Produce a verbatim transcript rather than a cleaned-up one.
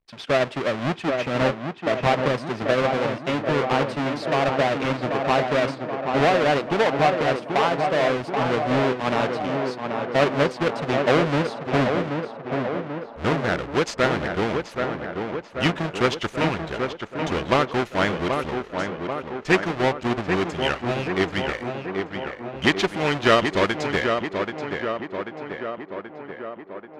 Subscribe to our YouTube channel. Our podcast is available on Anchor, iTunes, Spotify, and Google Podcasts. And while you're at it, give our podcast five stars and review on iTunes. All right, let's get to the Ole Miss preview. No matter what style you're going, you can trust your flowing to a Lago Fine Wood Flow. Take a walk through the woods in your home every day. Get your flooring job started today.